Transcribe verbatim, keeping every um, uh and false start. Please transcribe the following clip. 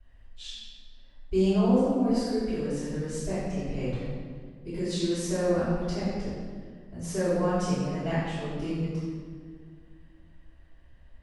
being all the more scrupulous in the respect he paid her, because she was so unprotected and so wanting in the natural dignity.